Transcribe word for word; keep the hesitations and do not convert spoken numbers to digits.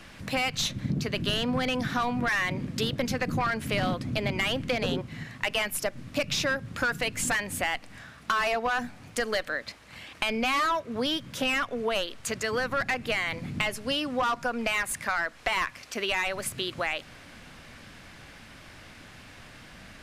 Pitch to the game-winning home run deep into the cornfield in the ninth inning against a picture-perfect sunset. Iowa delivered. And now we can't wait to deliver again as we welcome NASCAR back to the Iowa Speedway.